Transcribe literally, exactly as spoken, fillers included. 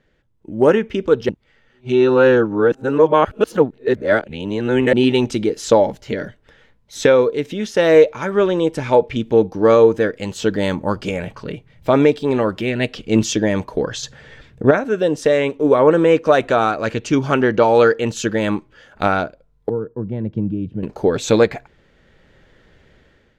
What do people just what's the needing to get solved here? So if you say, I really need to help people grow their Instagram organically, if I'm making an organic Instagram course, rather than saying, oh, I want to make like a, like a two hundred dollars Instagram uh, or organic engagement course. So like